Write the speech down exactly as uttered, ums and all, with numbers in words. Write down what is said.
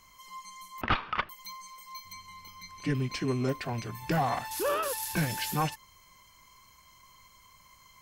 Give me two electrons or die. Thanks, not